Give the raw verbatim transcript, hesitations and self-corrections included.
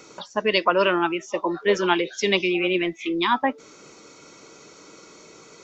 far sapere qualora non avesse compreso una lezione che gli veniva insegnata e